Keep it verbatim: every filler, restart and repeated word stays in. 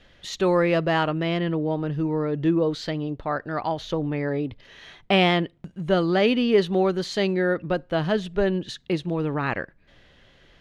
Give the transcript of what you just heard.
story about a man and a woman who were a duo singing partner, also married. And the lady is more the singer, but the husband is more the writer.